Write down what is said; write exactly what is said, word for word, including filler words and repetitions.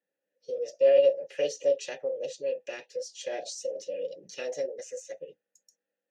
He was buried at the Priestley Chapel Missionary Baptist Church Cemetery in Canton, Mississippi.